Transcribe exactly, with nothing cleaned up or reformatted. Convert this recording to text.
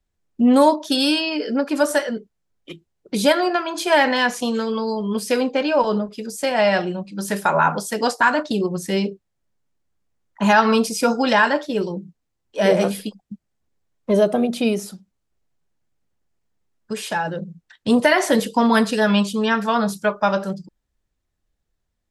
no que, no que você genuinamente é, né? Assim, no, no, no seu interior, no que você é ali, no que você falar, você gostar daquilo, você realmente se orgulhar daquilo. É, é Exato. difícil, Exatamente isso. puxado. Interessante como antigamente minha avó não se preocupava tanto